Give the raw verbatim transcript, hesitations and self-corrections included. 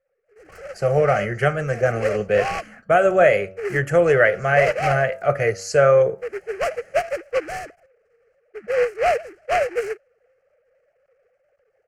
So hold on, you're jumping the gun a little bit. By the way, you're totally right. My, my, okay, so...